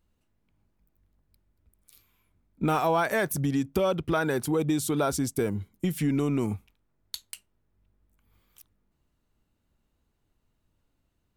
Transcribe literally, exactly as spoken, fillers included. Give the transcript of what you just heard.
Na our Earth be the third planet wey dey solar system, if you no know.